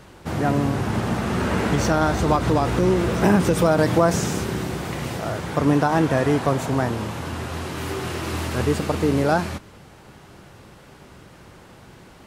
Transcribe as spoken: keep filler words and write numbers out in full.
yang bisa sewaktu-waktu sesuai request permintaan dari konsumen. Jadi seperti inilah